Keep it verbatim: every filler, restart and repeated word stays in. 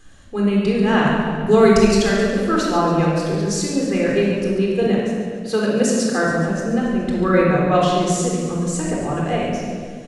When they do that, Glory takes charge of the first lot of youngsters as soon as they are able to leave the nest, so that Missus Cardinal has nothing to worry about while she is sitting on the second lot of eggs.